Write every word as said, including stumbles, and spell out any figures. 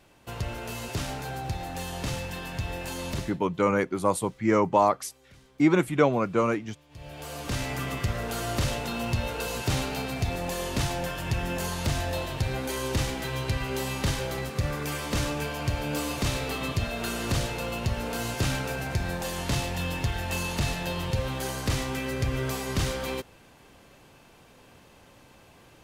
For people to donate, there's also a P O box. Even if you don't want to donate, you just